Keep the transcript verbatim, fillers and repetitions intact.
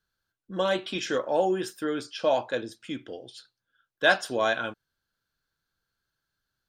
My teacher always throws chalk at his pupils. That's why I'm